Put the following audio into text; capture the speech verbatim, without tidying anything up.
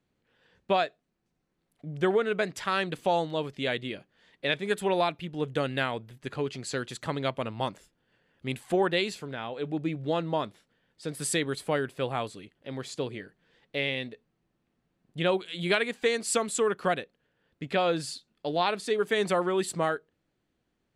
But there wouldn't have been time to fall in love with the idea. And I think that's what a lot of people have done now that the coaching search is coming up on a month. I mean, four days from now, it will be one month since the Sabres fired Phil Housley, and we're still here. And, you know, you got to give fans some sort of credit because a lot of Sabre fans are really smart.